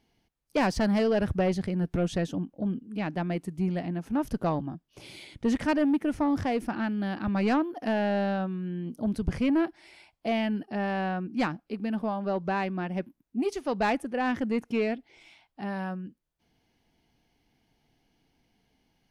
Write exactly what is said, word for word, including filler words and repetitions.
ja, zijn heel erg bezig in het proces om, om ja, daarmee te dealen en er vanaf te komen. Dus ik ga de microfoon geven aan, uh, aan Marjan um, om te beginnen. En um, ja, ik ben er gewoon wel bij, maar heb niet zoveel bij te dragen dit keer. Um,